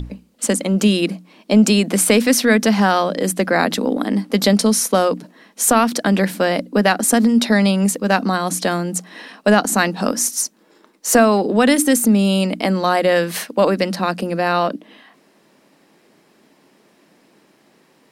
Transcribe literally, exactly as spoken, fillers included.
It says, indeed, indeed, the safest road to hell is the gradual one, the gentle slope, soft underfoot, without sudden turnings, without milestones, without signposts. So what does this mean in light of what we've been talking about?